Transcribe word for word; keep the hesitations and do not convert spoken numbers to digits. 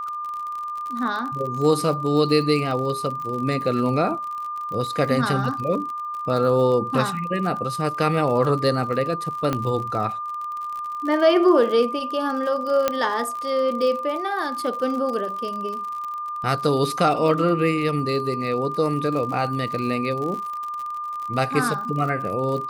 हाँ वो वो सब वो दे देंगे, हाँ, वो सब वो मैं कर लूंगा, उसका टेंशन मत हाँ लो। पर वो हाँ। प्रसाद है ना, प्रसाद का हमें ऑर्डर देना पड़ेगा छप्पन भोग का। मैं वही बोल रही थी कि हम लोग लास्ट डे पे ना छप्पन भोग रखेंगे। हाँ तो उसका ऑर्डर भी हम दे देंगे, वो तो हम चलो बाद में कर लेंगे वो। बाकी सब हाँ तुम्हारा वो